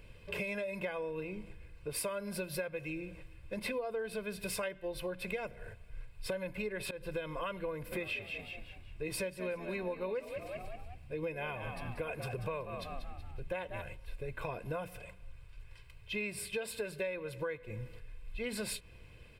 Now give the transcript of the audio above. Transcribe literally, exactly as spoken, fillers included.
Cana in Galilee, the sons of Zebedee, and two others of his disciples were together. Simon Peter said to them, "I'm going fishing." They said to him, "We will go with you." They went out and got into the boat, but that night they caught nothing. Jesus, just as day was breaking, Jesus